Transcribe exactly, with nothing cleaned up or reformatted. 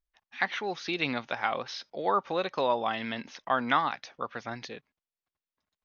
Actual seating of the House or political alignments are not represented.